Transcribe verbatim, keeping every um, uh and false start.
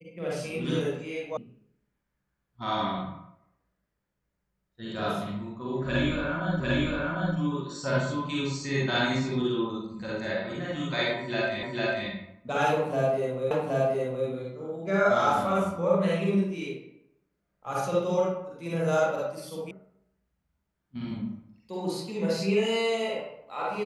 एक मशीन जो ये रहती है एक बार हाँ। सही कहा आपने। वो क वो खली वगैरह ना खली वगैरह ना जो सरसों के उससे दाने से वो जो निकलता है, वही ना जो गाय को खिलाते हैं? गाय को खिलाते हैं, वही वही वही। तो वो क्या हाँ, हाँ। आस-पास बहुत महँगी मिलती है। आठ सौ तो तीन हज़ार बत्तीस सौ की। तो उसकी मशीनें आती हैं